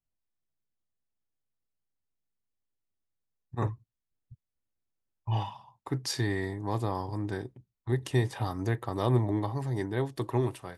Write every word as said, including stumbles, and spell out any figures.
응. 아, 그치. 맞아. 근데 왜 이렇게 잘 안 될까? 나는 뭔가 항상 옛날부터 그런 걸 좋아해.